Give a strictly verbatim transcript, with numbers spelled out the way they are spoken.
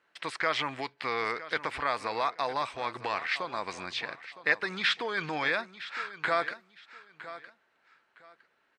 что, скажем, вот э, эта фраза «Аллаху Акбар», что она обозначает? Это не что иное, как